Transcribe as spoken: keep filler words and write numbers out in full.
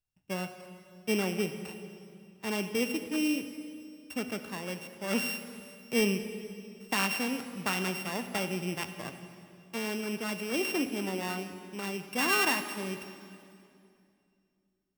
book in a week. And I basically took a college course in fashion by myself by reading that book. And when graduation came along, my dad actually